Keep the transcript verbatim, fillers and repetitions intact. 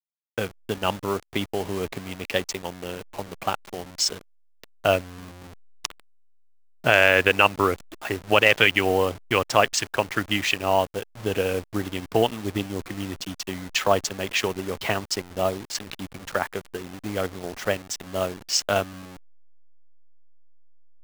of the number of people who are communicating on the on the platforms, and um, uh, the number of whatever your your types of contribution are that, that are really important within your community, to try to make sure that you're counting those and keeping track of the, the overall trends in those. Um,